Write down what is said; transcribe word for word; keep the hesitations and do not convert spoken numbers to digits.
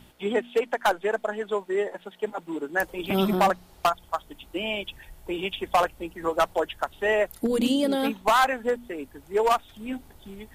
de receita caseira para resolver essas queimaduras, né? Tem gente uhum. que fala que faz pasta de dente, tem gente que fala que tem que jogar pó de café. Urina. Tem várias receitas. E eu assino aqui